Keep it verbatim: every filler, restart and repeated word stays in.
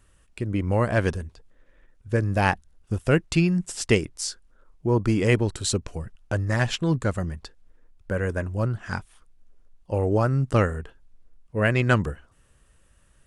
can be more evident than that the thirteen states will be able to support a national government better than one half, or one third, or any number